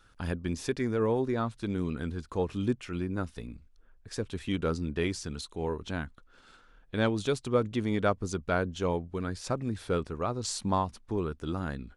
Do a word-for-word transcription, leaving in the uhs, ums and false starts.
I had been sitting there all the afternoon and had caught literally nothing, except a few dozen dace and a score of jack, and I was just about giving it up as a bad job when I suddenly felt a rather smart pull at the line.